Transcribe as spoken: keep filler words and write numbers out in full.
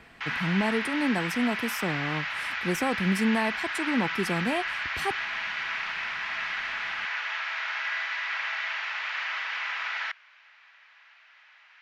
병마를 쫓는다고 생각했어요. 그래서 동짓날 팥죽을 먹기 전에 팥